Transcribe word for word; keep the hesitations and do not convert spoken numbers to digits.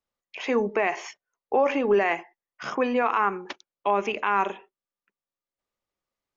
Rhywbeth, o rhywle, chwilio am, oddi ar.